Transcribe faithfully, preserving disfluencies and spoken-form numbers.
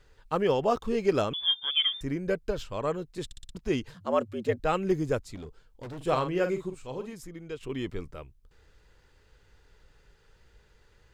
আমি অবাক হয়ে গেলাম সিলিন্ডারটা সরানোর চেষ্টা করতেই আমার পিঠে টান লেগে যাচ্ছিল, অথচ আমি আগে খুব সহজেই সিলিন্ডার সরিয়ে ফেলতাম।